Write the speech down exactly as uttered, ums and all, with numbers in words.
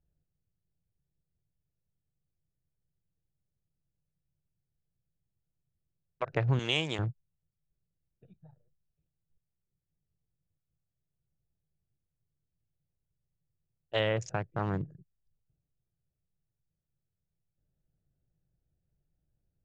Porque es un niño. Exactamente.